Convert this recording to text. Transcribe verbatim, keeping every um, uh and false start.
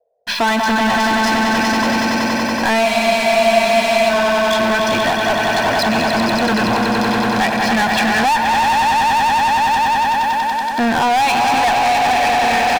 Find some connections. Alright. So rotate that up towards me a little bit more. Alright, so now turn that. And alright, see that?